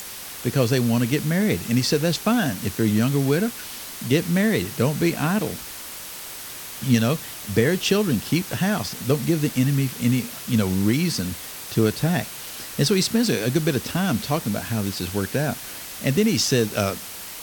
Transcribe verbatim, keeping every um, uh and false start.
because they want to get married. And he said, that's fine. If you're a younger widow, get married. Don't be idle. You know, bear children, keep the house. Don't give the enemy any, you know, reason to attack. And so he spends a, a good bit of time talking about how this has worked out. And then he said, uh,